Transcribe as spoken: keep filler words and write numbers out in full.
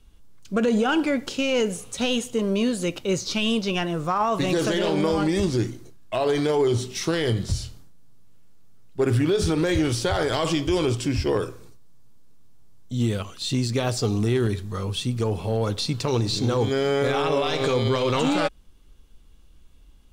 But the younger kids' taste in music is changing and evolving. Because so they don't know music. All they know is trends. But if you listen to Megan Thee Stallion, all she's doing is Too Short. Yeah, she's got some lyrics, bro. She go hard. She Tony Snow. No. And I like her, bro. Don't try.